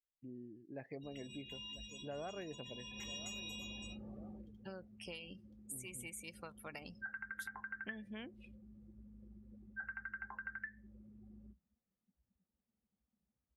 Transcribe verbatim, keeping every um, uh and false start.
la gema en el piso. La agarra y desaparece. Ok, sí, uh-huh. sí, sí, fue por ahí. Uh-huh.